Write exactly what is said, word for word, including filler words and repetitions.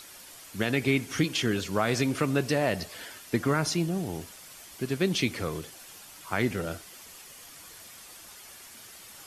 Renegade preachers rising from the dead, the grassy knoll, the Da Vinci Code, Hydra.